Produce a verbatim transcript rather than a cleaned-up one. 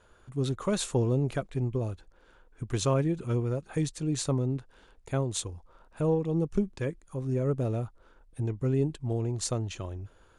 It was a crestfallen Captain Blood who presided over that hastily summoned council held on the poop deck of the Arabella in the brilliant morning sunshine.